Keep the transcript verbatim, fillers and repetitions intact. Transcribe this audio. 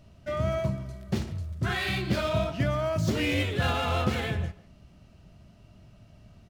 Bring your, your sweet loving.